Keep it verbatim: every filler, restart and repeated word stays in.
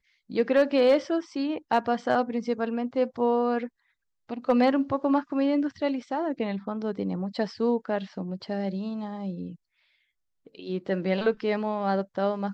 Yo creo que eso sí ha pasado principalmente por, por comer un poco más comida industrializada, que en el fondo tiene mucho azúcar, son mucha harina y, y también lo que hemos adoptado más